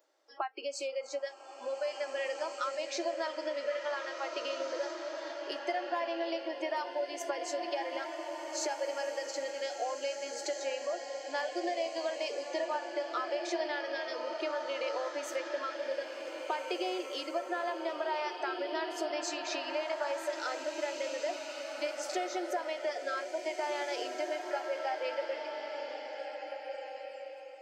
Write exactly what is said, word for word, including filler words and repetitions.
പട്ടിക ശേഖരിച്ചത്. Mobile number അടക്കം അപേക്ഷകർ നൽകുന്ന വിവരങ്ങളാണ് പട്ടികയിലുള്ളത്. ഇത്തരം കാര്യങ്ങളിലെ കൃത്യത പോലീസ് പരിശോധിക്കാറില്ല. ശബരിമല ദർശനത്തിന് ഓൺലൈൻ രജിസ്റ്റർ ചെയ്യുമ്പോൾ നൽകുന്ന രേഖകളുടെ ഉത്തരവാദിത്തം അപേക്ഷകനാണെന്നാണ് മുഖ്യമന്ത്രിയുടെ ഓഫീസ് വ്യക്തമാക്കുന്നത്. പട്ടികയിൽ ഇരുപത്തിനാലാം നമ്പറായ തമിഴ്നാട് സ്വദേശി ഷീലയുടെ വയസ്സ് അൻപത്തിരണ്ട് എന്നത് രജിസ്ട്രേഷൻ സമയത്ത് നാൽപ്പത്തെട്ടായാണ് ഇന്റർനെറ്റ് കഫേക്കാർ രേഖപ്പെടുത്തി.